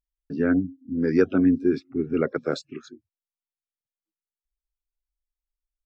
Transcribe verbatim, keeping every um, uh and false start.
inmediatamente después de la catástrofe.